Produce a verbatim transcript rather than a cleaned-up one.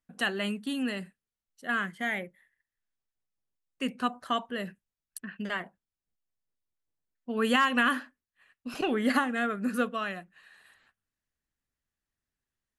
จัดแรงกิ้งเลยอ่าใช่ติดท็อปท็อปเลยอ่ะได้โหยากนะโหยากนะแบบโดนสปอยอ่ะ